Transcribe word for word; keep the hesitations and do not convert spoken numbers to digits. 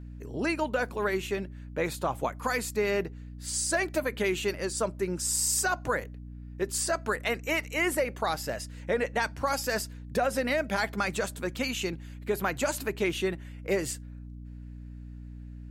a legal declaration based off what Christ did. Sanctification is something separate. It's separate, and it is a process, and it, that process doesn't impact my justification, because my justification is